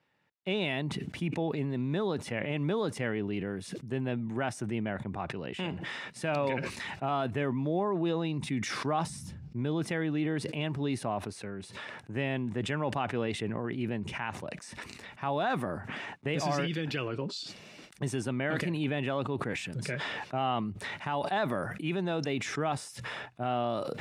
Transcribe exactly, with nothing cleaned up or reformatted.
and people in the military and military leaders than the rest of the American population. Mm. So okay. uh, they're more willing to trust military leaders and police officers than the general population or even Catholics. However, they this are... This is evangelicals. This is American okay. evangelical Christians. Okay. Um, however, even though they trust uh,